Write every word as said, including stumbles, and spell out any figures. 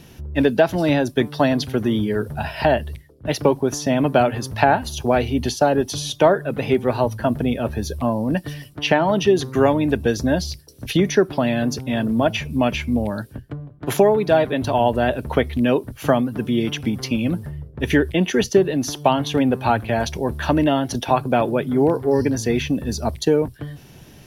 and it definitely has big plans for the year ahead. I spoke with Sam about his past, why he decided to start a behavioral health company of his own, challenges growing the business, future plans, and much, much more. Before we dive into all that, a quick note from the B H B team. If you're interested in sponsoring the podcast or coming on to talk about what your organization is up to,